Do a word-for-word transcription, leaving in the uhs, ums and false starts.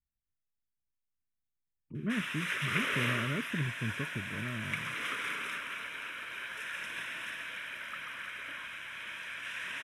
ماشي، ماشي، أنا أنا لسه مش منتقد أنا.